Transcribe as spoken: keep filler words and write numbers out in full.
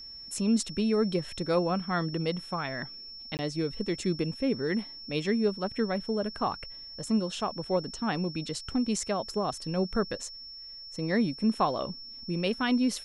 It seems to be your gift to go unharmed amid fire, and as you have hitherto been favored, Major, you have left your rifle at a cock. A single shot before the time would be just twenty scalps lost to no purpose. Singer, you can follow. We may find use